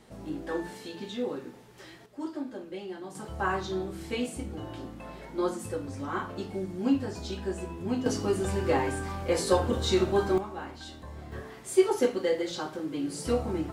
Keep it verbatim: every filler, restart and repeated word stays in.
Então fique de olho. Curtam também a nossa página no Facebook. Nós estamos lá e com muitas dicas e muitas coisas legais. É só curtir o botão abaixo. Se você puder deixar também o seu comentário,